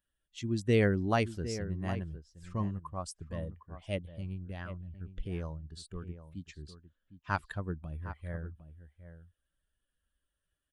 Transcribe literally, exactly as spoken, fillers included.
She was there, lifeless and inanimate, thrown across the bed, her head hanging down and her pale and distorted features half covered by her hair.